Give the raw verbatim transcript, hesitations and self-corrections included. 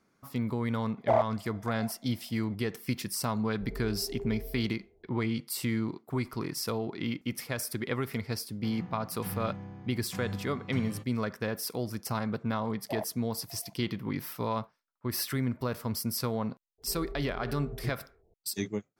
Nothing going on around your brand if you get featured somewhere, because it may fade away too quickly. So it, it has to be, everything has to be part of a bigger strategy. I mean, it's been like that all the time, but now it gets more sophisticated with uh, with streaming platforms and so on. So uh, yeah, I don't have